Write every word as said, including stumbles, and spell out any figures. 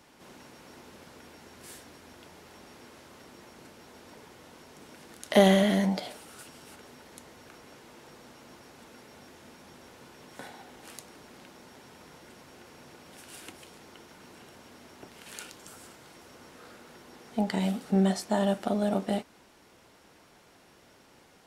And I think I messed that up a little bit.